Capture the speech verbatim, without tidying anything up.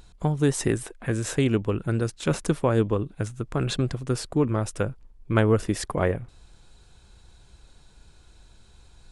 All this is as assailable and as justifiable as the punishment of the schoolmaster, my worthy squire.